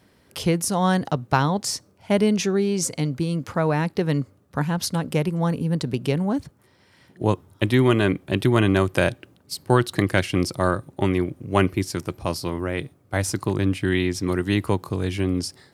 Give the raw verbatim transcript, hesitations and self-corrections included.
kids on about head injuries and being proactive and perhaps not getting one even to begin with? Well, I do want to I do want to note that sports concussions are only one piece of the puzzle, right? Bicycle injuries, motor vehicle collisions,